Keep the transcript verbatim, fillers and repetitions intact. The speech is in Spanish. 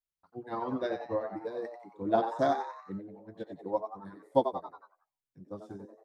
una onda de probabilidades que colapsa en el momento en el que vos pones el foco. Entonces,